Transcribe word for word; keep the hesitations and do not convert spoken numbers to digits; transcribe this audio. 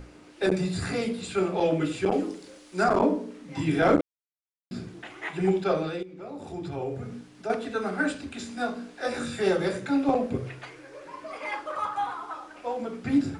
En die scheetjes van ome John, nou, die ruikt. Je moet alleen wel goed hopen dat je dan hartstikke snel echt ver weg kan lopen. Ome Piet